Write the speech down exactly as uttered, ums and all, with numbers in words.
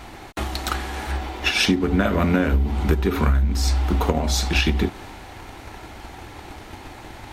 She would never know the difference because she did